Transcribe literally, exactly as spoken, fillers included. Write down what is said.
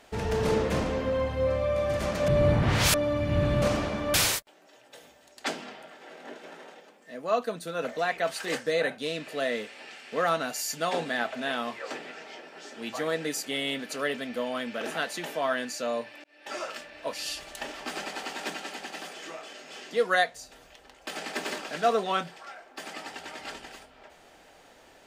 And welcome to another Black Ops three beta gameplay. We're on a snow map now. We joined this game, it's already been going, but it's not too far in, so... Oh, shh. Get wrecked. Another one.